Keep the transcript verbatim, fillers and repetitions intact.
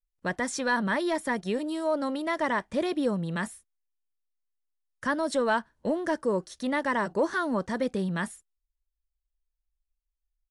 私は毎朝牛乳を飲みながらテレビを見ます。彼女は音楽を聴きながらご飯を食べています。